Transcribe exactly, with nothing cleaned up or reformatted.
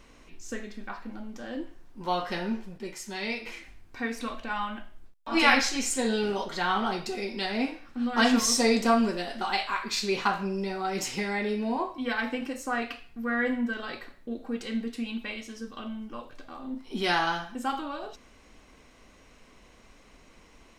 So good to be back in London. Welcome, Big Smoke. Post-lockdown. Are we actually still in lockdown? I don't know. I'm not I'm sure. so done with it that I actually have no idea anymore. Yeah, I think it's like we're in the like awkward in-between phases of unlockdown. Yeah. Is that the word?